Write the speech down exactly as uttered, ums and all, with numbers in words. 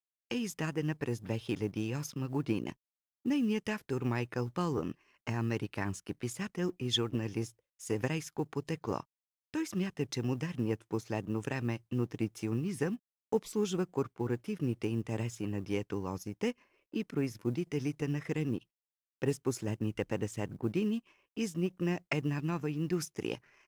е издадена през две хиляди и осма година. Нейният автор Майкъл Полън е американски писател и журналист с еврейско потекло. Той смята, че модерният в последно време нутриционизъм обслужва корпоративните интереси на диетолозите и производителите на храни. През последните петдесет години изникна една нова индустрия,